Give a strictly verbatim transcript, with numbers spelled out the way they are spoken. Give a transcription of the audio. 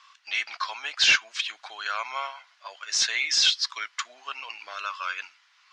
Neben Comics schuf Yokoyama auch Essays, Skulpturen und Malereien.